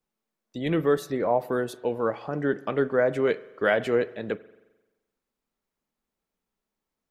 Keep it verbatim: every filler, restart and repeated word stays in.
The university offers over a hundred undergraduate, graduate, and